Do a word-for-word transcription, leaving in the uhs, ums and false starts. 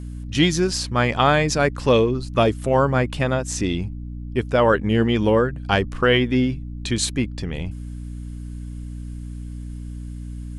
Jesus, my eyes I close, thy form I cannot see. If thou art near me, Lord, I pray thee to speak to me.